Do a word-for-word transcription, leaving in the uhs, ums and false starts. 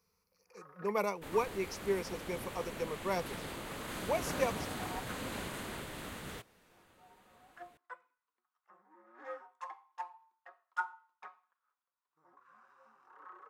no matter what the experience has been for other demographics. What steps